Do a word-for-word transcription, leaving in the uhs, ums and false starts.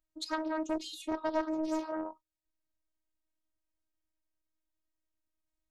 上面主题曲好像是